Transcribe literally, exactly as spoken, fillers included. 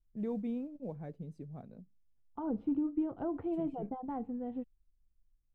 溜冰我还挺喜欢的，哦，去溜冰，哎，我可以看一下加拿大现在是